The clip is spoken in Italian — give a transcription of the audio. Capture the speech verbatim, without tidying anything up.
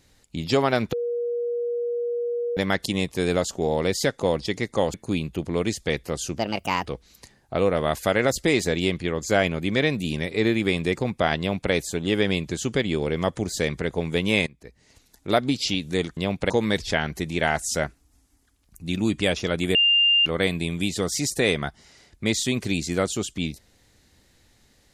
Il giovane Antonio le macchinette della scuola e si accorge che costa il quintuplo rispetto al supermercato. Allora va a fare la spesa, riempie lo zaino di merendine e le rivende ai compagni a un prezzo lievemente superiore ma pur sempre conveniente. L'A B C del è un commerciante di razza. Di lui piace la diversità, lo rende inviso al sistema, messo in crisi dal suo spirito